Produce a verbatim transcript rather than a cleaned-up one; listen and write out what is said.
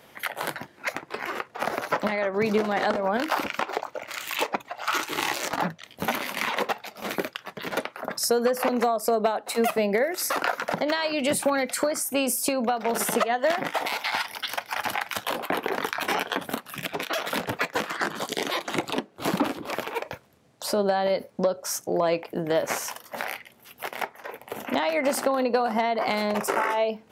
I gotta redo my other one. So this one's also about two fingers. And now you just want to twist these two bubbles together. So that it looks like this. Now you're just going to go ahead and tie